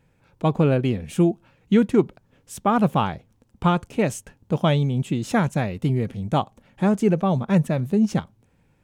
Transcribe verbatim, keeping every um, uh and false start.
包括了脸书、YouTube、Spotify、Podcast， 都欢迎您去下载订阅频道，还要记得帮我们按赞分享。